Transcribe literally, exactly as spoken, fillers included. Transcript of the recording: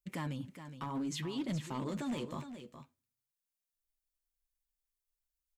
Gummy. Always read and follow the label.